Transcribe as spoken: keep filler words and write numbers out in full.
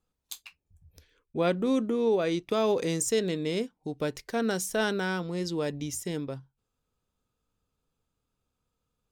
Wadudu waitwao ensenene hupatikana sana mwezi wa Disemba.